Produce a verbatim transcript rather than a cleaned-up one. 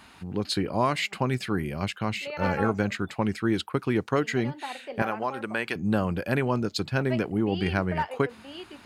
let's see, Osh twenty-three, Oshkosh uh, AirVenture twenty-three is quickly approaching, and I wanted to make it known to anyone that's attending that we will be having a quick